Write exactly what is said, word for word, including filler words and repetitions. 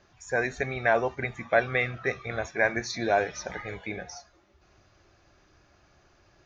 Se ha diseminado principalmente en las grandes ciudades argentinas.